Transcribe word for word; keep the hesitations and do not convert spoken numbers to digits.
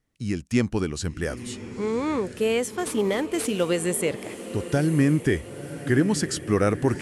y el tiempo de los empleados. Mm, que es fascinante si lo ves de cerca. Totalmente. Queremos explorar por qué